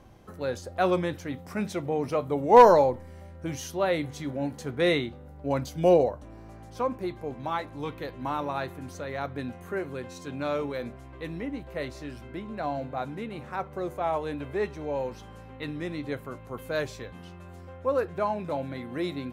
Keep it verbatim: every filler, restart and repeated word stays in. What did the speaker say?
elementary principles of the world whose slaves you want to be once more. Some people might look at my life and say I've been privileged to know and in many cases be known by many high-profile individuals in many different professions. Well, it dawned on me reading